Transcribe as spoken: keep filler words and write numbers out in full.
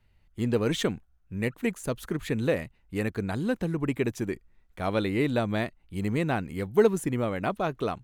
இந்த வருஷம் நெட்ஃபிளிக்ஸ் சப்ஸ்கிரிப்ஷன்ல எனக்கு நல்ல தள்ளுபடி கிடைச்சது. கவலையே இல்லாம இனிமே நான் எவ்வளவு சினிமா வேணா பாக்கலாம்.